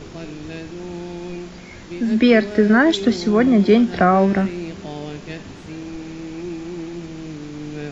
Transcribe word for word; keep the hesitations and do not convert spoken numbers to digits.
Сбер, ты знаешь, что сегодня день траура?